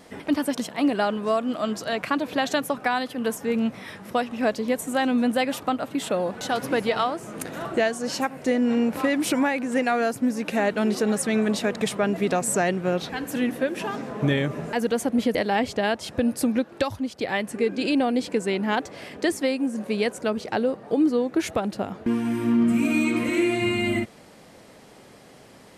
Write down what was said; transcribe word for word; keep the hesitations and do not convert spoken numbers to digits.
Ich bin tatsächlich eingeladen worden und äh, kannte Flashdance noch gar nicht und deswegen freue ich mich heute hier zu sein und bin sehr gespannt auf die Show. Wie schaut es bei dir aus? Ja, also ich habe den Film schon mal gesehen, aber das Musical halt noch nicht und deswegen bin ich heute gespannt, wie das sein wird. Kannst du den Film schauen? Nee. Also das hat mich jetzt erleichtert. Ich bin zum Glück doch nicht die Einzige, die ihn noch nicht gesehen hat. Deswegen sind wir jetzt, glaube ich, alle umso gespannter.